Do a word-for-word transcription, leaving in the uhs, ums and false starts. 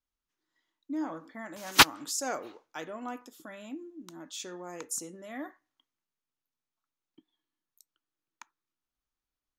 No, apparently I'm wrong. So, I don't like the frame. Not sure why it's in there.